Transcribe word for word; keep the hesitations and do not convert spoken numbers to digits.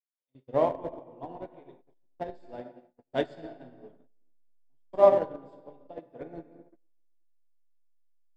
En dra ook 'n belangrike elektrisiteitslyn vir duisende inwoners. Ons vra dat die munisipaliteit dringend